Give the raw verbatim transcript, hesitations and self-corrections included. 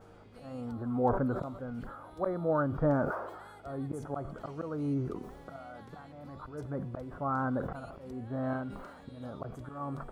change and morph into something way more intense. Uh, you get to like a really uh, dynamic rhythmic bass line that kind of fades in, and it, like the drums